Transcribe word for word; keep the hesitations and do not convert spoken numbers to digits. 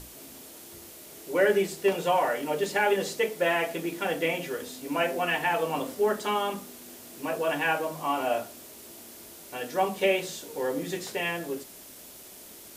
where these things are. You know, just having a stick bag can be kind of dangerous. You might want to have them on a floor tom. You might want to have them on a, on a drum case or a music stand with